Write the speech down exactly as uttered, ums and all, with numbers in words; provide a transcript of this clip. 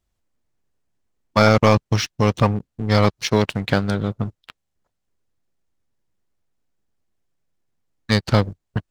Bayağı rahat, hoş bir ortam yaratmış olursun kendine zaten. Ne tabii.